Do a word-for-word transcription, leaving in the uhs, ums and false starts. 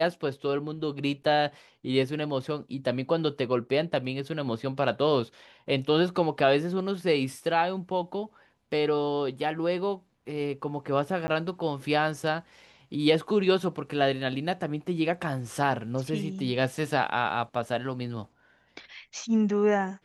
pues todo el mundo grita y es una emoción. Y también cuando te golpean, también es una emoción para todos. Entonces como que a veces uno se distrae un poco, pero ya luego eh, como que vas agarrando confianza. Y es curioso porque la adrenalina también te llega a cansar. No sé si te Sí, llegases a, a a pasar lo mismo. sin duda.